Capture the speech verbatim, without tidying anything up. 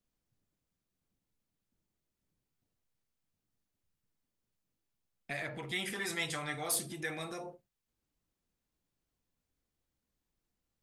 É é porque, infelizmente, é um negócio que demanda.